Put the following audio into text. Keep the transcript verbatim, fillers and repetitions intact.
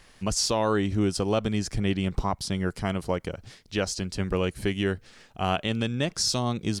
Masari, who is a Lebanese-Canadian pop singer, kind of like a Justin Timberlake figure. Uh, and the next song is